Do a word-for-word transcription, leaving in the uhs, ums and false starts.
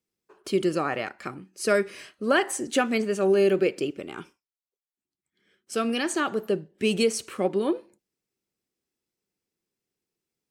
to desired outcome. So let's jump into this a little bit deeper now. So I'm going to start with the biggest problem